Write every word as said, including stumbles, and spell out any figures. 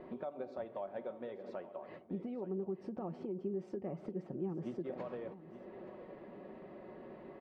現今嘅世代係個咩嘅世代？以至於我們能夠知道現今嘅世代是個什麼樣的世代。